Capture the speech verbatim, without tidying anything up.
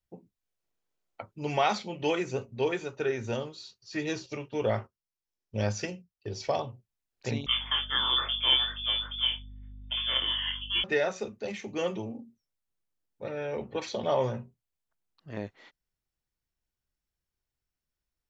no máximo dois, dois a três anos, se reestruturar. Não é assim que eles falam? Tem... Sim. Dessa está enxugando é, o profissional, né? É.